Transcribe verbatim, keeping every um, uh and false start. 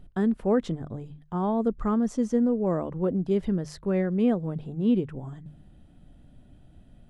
Unfortunately, all the promises in the world wouldn't give him a square meal when he needed one.